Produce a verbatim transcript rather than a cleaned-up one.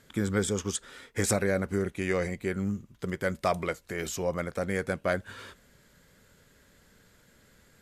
Esimerkiksi joskus Hesari aina pyrkii joihinkin, että miten tablettiin suomennetaan niin eteenpäin.